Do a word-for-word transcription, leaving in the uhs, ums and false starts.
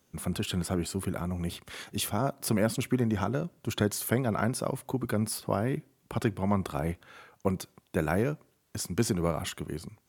Von Tischtennis habe ich so viel Ahnung nicht. Ich fahre zum ersten Spiel in die Halle. Du stellst Feng an eins auf, Kubik an zwei, Patrick Baumann drei. Und der Laie ist ein bisschen überrascht gewesen.